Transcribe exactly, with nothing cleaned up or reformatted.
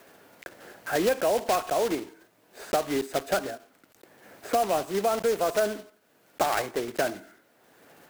係一九八九年十月十七日，三藩市灣區發生大地震，